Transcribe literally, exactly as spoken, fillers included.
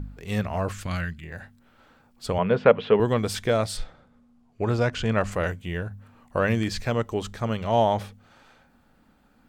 in our fire gear. So on this episode, we're going to discuss what is actually in our fire gear. Are any of these chemicals coming off